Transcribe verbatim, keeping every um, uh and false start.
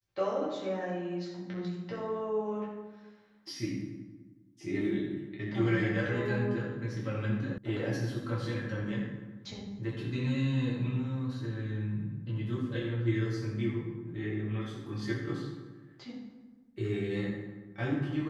todo, o sea, es compositor, Sí, él, él toca la guitarra y canta cantautor, principalmente, ok, eh, hace sus canciones también. sí, De hecho, tiene unos, eh, en YouTube hay unos videos en vivo de uno de sus conciertos. sí. Eh, algo que yo